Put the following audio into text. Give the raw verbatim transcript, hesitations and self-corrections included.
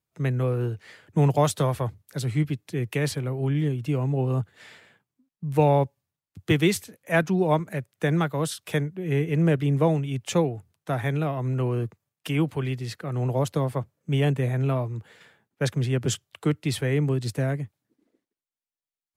med noget, nogle råstoffer, altså hyppigt øh, gas eller olie i de områder. Hvor bevidst er du om, at Danmark også kan øh, ende med at blive en vogn i et tog, der handler om noget geopolitisk og nogle råstoffer, mere end det handler om, hvad skal man sige, at beskytte de svage mod de stærke?